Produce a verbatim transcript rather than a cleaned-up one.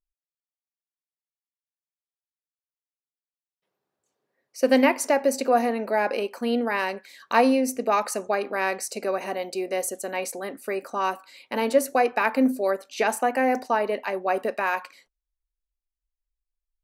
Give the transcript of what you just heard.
So the next step is to go ahead and grab a clean rag. I use the box of white rags to go ahead and do this. It's a nice lint-free cloth, and I just wipe back and forth just like I applied it. I wipe it back.